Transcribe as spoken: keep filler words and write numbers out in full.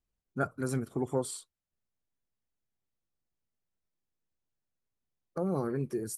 لا، لازم يدخلوا خاص. اه يا بنتي،